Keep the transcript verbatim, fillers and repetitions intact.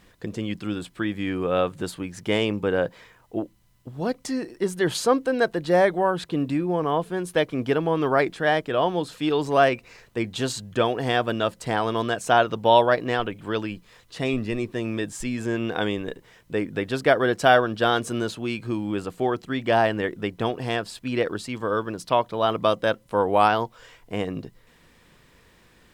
continue through this preview of this week's game, but uh, what do, is there something that the Jaguars can do on offense that can get them on the right track? It almost feels like they just don't have enough talent on that side of the ball right now to really change anything midseason. I mean, they, they just got rid of Tyron Johnson this week, who is a four three guy, and they they don't have speed at receiver. Urban has talked a lot about that for a while, and